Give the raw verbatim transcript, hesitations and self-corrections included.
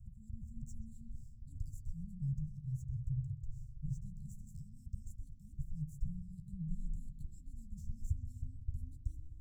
Aufgaben funktionieren und es keine weitere Ausbeutung gibt. Wichtig ist es aber, dass die Einfallstore im Wege immer wieder geschlossen werden, damit die